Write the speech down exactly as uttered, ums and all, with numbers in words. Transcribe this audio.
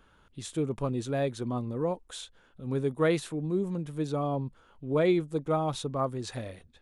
He stood upon his legs among the rocks, and with a graceful movement of his arm waved the glass above his head.